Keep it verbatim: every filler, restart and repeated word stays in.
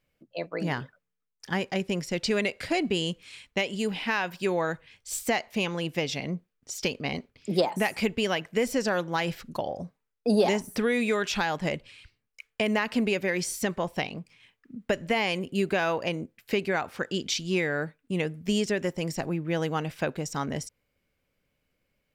every yeah. year. I, I think so too. And it could be that you have your set family vision statement. Yes. That could be like, this is our life goal. Yes. This, through your childhood. And that can be a very simple thing. But then you go and figure out for each year, you know, these are the things that we really want to focus on this.